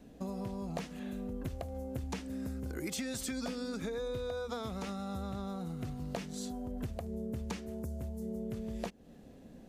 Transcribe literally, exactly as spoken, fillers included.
reaches to the heavens.